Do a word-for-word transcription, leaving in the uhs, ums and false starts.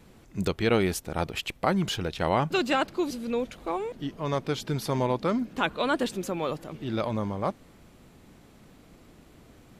Dopiero jest radość. Pani przyleciała do dziadków z wnuczką. I ona też tym samolotem? Tak, ona też tym samolotem. Ile ona ma lat?